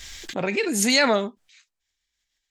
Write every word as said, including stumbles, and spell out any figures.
Marraqueta, así se llama.